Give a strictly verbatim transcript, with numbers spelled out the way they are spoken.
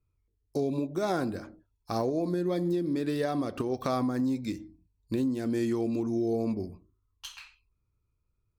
Omuganda awoomerwa nnyo emmere y'amatooke amanyige n'ennyama ey'omu luwombo.